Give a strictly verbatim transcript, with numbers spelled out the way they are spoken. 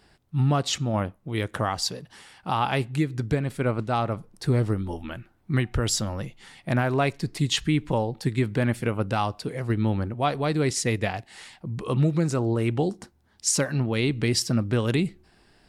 much more with CrossFit. Uh, I give the benefit of a doubt of, to every movement, me personally. And I like to teach people to give benefit of a doubt to every movement. Why, why do I say that? B- movements are labeled a certain way based on ability.